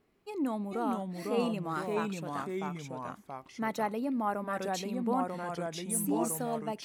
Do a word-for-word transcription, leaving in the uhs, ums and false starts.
یه نومورا خیلی موفق شدن. مجله مارو مارو چیمبون سی سال و